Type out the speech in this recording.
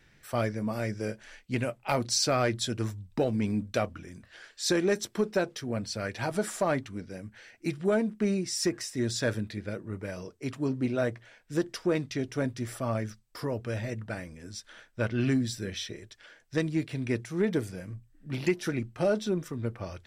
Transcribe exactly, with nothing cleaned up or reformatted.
them either, you know, outside sort of bombing Dublin. So let's put that to one side, have a fight with them. It won't be sixty or seventy that rebel. It will be like the twenty or twenty-five proper headbangers that lose their shit. Then you can get rid of them, literally purge them from the party,